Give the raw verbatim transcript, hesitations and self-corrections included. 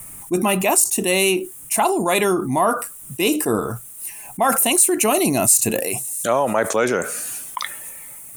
with my guest today, travel writer Mark Baker. Mark, thanks for joining us today. Oh, my pleasure.